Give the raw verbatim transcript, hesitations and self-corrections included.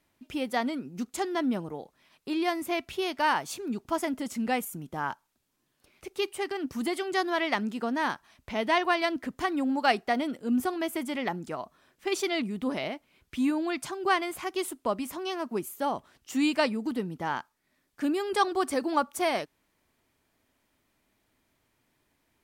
피해자는 육천만 명으로 일 년 새 피해가 십육 퍼센트 증가했습니다. 특히 최근 부재중 전화를 남기거나 배달 관련 급한 용무가 있다는 음성 메시지를 남겨 회신을 유도해 비용을 청구하는 사기 수법이 성행하고 있어 주의가 요구됩니다. 금융정보 제공업체